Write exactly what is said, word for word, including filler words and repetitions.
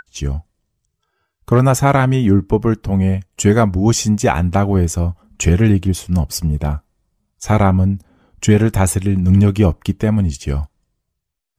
것이지요. 그러나 사람이 율법을 통해 죄가 무엇인지 안다고 해서 죄를 이길 수는 없습니다. 사람은 죄를 다스릴 능력이 없기 때문이지요.